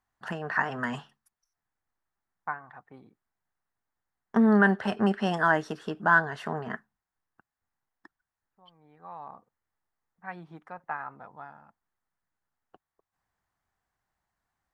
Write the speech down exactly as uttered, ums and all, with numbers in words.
เพลงไทยไหมฟังครับพี่อืมมันเพลงมีเพลงอะไรฮิตๆบ้างอะช่วงเนี้ยช่วงนี้ก็ถ้าฮิตๆก็ตามแบบว่า